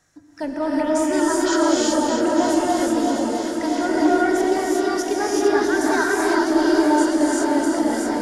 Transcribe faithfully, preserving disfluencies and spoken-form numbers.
control plus में हमारे show है, कंट्रोल प्लस कंट्रोल प्लस क्या है उसके बाद यहाँ से